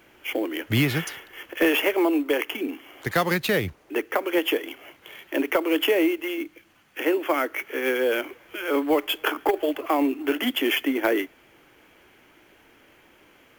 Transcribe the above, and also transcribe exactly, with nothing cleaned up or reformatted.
zonder meer. Wie is het? Het is Herman Berkien. De cabaretier? De cabaretier. En de cabaretier die heel vaak uh, uh, wordt gekoppeld aan de liedjes die hij